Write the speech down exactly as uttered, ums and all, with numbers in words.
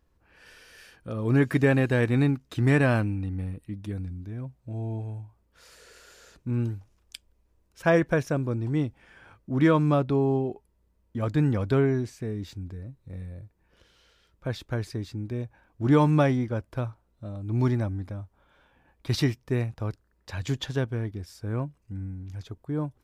어, 오늘 그대 안의 다이어리는 김혜란님의 일기였는데요. 오, 음, 사일팔삼 번님이 우리 엄마도 여든여덟 세이신데, 예, 팔십팔 세이신데 우리 엄마이 같아 어, 눈물이 납니다. 계실 때 더 자주 찾아뵈야겠어요. 음, 하셨고요.